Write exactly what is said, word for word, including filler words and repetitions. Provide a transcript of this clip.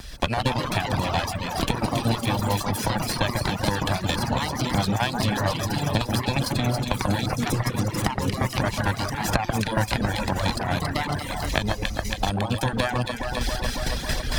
but not able to capitalize on it. It's getting to the field goal for first, second, and third time. It's nine zero, and it was thanks to a great pressure, stopping Derrick Henry at the right time. And on one third down,